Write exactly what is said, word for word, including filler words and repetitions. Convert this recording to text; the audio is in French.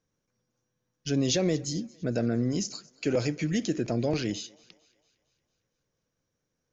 Je n'ai jamais dit, madame la ministre, que la République était en danger.